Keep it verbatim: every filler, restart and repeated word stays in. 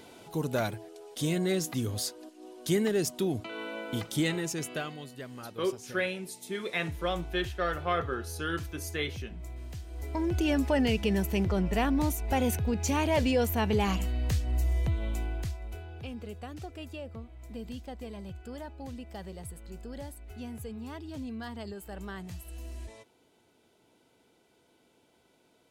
Recordar quién es Dios, quién eres tú y quiénes estamos llamados a ser. Boat trains to and from Fishguard Harbor serve the station. Un tiempo en el que nos encontramos para escuchar a Dios hablar. Entre tanto que llego, dedícate a la lectura pública de las Escrituras y a enseñar y animar a los hermanos.